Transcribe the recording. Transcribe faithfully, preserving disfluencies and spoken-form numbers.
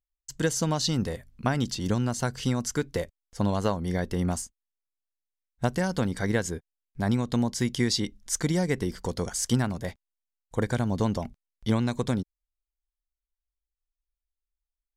エスプレッソマシンで毎日いろんな作品を作ってその技を磨いています。ラテアートに限らず何事も追求し作り上げていくことが好きなので、これからもどんどんいろんなことに